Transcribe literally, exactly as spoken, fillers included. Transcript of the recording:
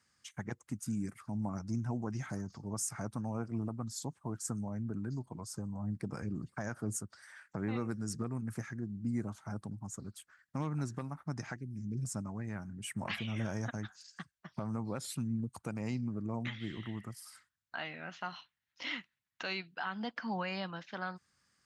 مش حاجات كتير، هم قاعدين، هو دي حياته، هو بس حياته ان هو يغلي لبن الصبح ويغسل مواعين بالليل وخلاص، هي المواعين كده، إيه، الحياة خلصت. فبيبقى ايوه. بالنسبة له ان في حاجة كبيرة في حياته ما حصلتش. انما بالنسبة لنا احنا دي حاجة بنعملها سنوية، يعني مش موقفين عليها اي حاجة. فما بنبقاش مقتنعين باللي هم بيقولوه ده. ايوه صح. طيب عندك هواية مثلا